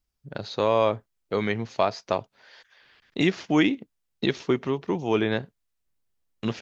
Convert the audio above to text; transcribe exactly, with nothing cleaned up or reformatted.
É só eu mesmo faço e tal. E fui, e fui pro, pro vôlei, né?